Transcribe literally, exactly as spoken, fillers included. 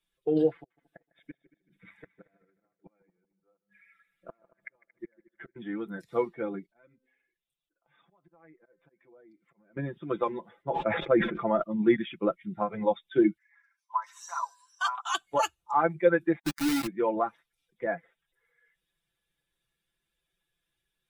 awful experience there in that way. And, uh, uh, yeah, it's cringy, wasn't it? Toe curling. Um, what did I uh, take away from it? I mean, in some ways, I'm not, not best placed to comment on leadership elections, having lost two myself. Uh, but I'm going to disagree with your last guest.